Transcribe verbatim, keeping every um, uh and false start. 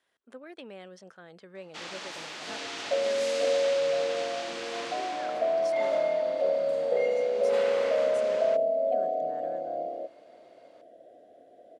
The worthy man was inclined to ring and deliver them at the house. He left the matter alone.